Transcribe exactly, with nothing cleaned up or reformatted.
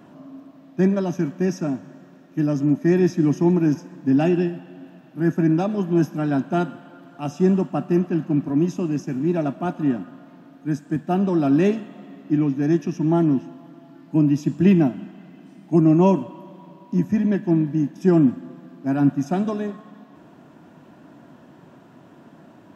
Tenga la certeza que las mujeres y los hombres del aire refrendamos nuestra lealtad, haciendo patente el compromiso de servir a la patria, respetando la ley y los derechos humanos, con disciplina, con honor y firme convicción, garantizándole